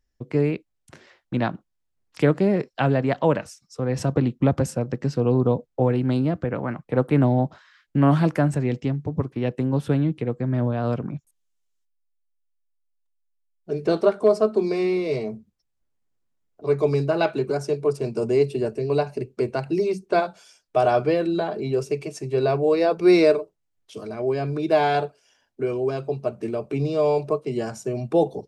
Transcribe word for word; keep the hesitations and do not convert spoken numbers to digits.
que, mira, creo que hablaría horas sobre esa película a pesar de que solo duró hora y media, pero bueno, creo que no, no nos alcanzaría el tiempo porque ya tengo sueño y creo que me voy a dormir. Entre otras cosas, tú me recomiendas la película cien por ciento. De hecho, ya tengo las crispetas listas para verla y yo sé que si yo la voy a ver, yo la voy a mirar, luego voy a compartir la opinión porque ya sé un poco.